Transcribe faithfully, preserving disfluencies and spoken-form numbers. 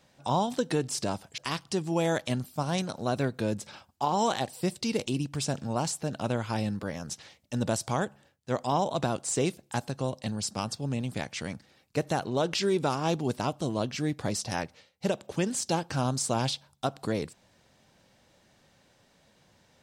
All the good stuff, activewear and fine leather goods, all at fifty to eighty percent less than other high-end brands. And the best part? They're all about safe, ethical, and responsible manufacturing. Get that luxury vibe without the luxury price tag. Hit up quince.com slash upgrade.